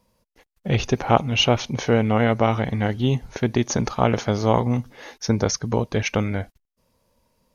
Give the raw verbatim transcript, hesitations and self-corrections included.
Echte Partnerschaften für erneuerbare Energie, für dezentrale Versorgung sind das Gebot der Stunde.